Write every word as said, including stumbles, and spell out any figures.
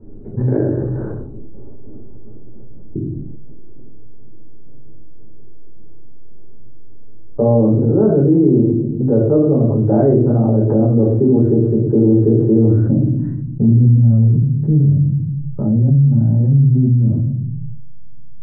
اه لا دي، ده اصلا كنت عايش انا على الكلام ده، فطير وشيبسي، فطير وشيبسي و- وجبنة وكده، أيام أيام الجيش بقى.